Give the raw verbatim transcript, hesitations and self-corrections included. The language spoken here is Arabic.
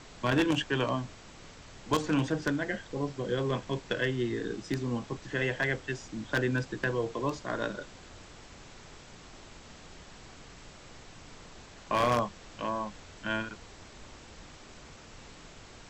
ما دي المشكله اه. بص المسلسل نجح خلاص بقى، يلا نحط اي سيزون ونحط فيه اي حاجه بحيث نخلي الناس تتابع وخلاص على. اه اه, آه.